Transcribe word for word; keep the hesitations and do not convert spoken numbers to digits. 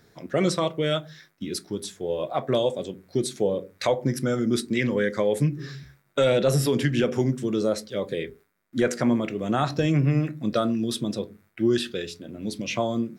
On-Premise-Hardware, die ist kurz vor Ablauf, also kurz vor taugt nichts mehr, wir müssten eh neue kaufen. Mhm. Äh, das ist so ein typischer Punkt, wo du sagst, ja okay, jetzt kann man mal drüber nachdenken und dann muss man es auch durchrechnen. Dann muss man schauen,